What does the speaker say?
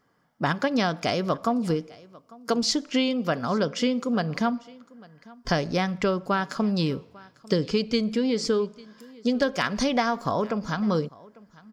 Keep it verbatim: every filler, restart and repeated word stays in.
Bạn có nhờ cậy vào công việc, công sức riêng và nỗ lực riêng của mình không? Thời gian trôi qua không nhiều từ khi tin Chúa Giêsu, nhưng tôi cảm thấy đau khổ trong khoảng mười